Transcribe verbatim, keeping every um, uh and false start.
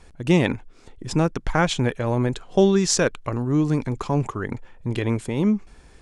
Again, is not the passionate element wholly set on ruling and conquering and getting fame?